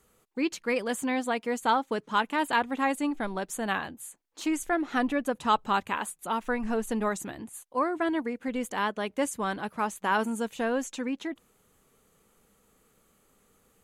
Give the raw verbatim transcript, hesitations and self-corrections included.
Reach great listeners like yourself with podcast advertising from Libsyn Ads. Choose from hundreds of top podcasts offering host endorsements, or run a reproduced ad like this one across thousands of shows to reach your